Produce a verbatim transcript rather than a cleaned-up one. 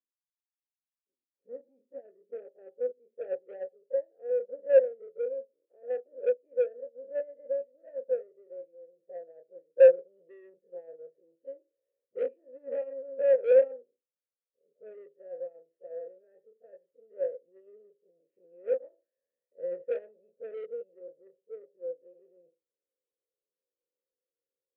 Müthişler bir sefer, çok güzel gerçekten. Ee, bu dönemde benim hayatın eski dönemde bu dönemde resimler söylediler insanlar çocukların iyi beğensin alması için. beş yüz milyonunda ölen söylediler varmışlar. Üniversite Partisi'nin de yayın için düşünüyor. Ee, şu an bir söylediği gidiyor, destek yapıyor, belli bir